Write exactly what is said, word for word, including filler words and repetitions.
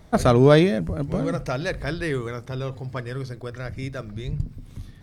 Saludos ahí. Muy buenas tardes, alcalde, y buenas tardes a los compañeros que se encuentran aquí también.